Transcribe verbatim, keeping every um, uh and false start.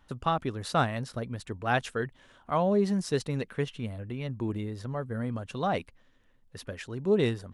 of popular science, like Mister Blatchford, are always insisting that Christianity and Buddhism are very much alike, especially Buddhism.